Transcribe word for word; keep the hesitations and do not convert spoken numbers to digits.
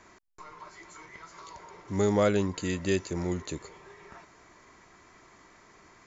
мы маленькие дети мультик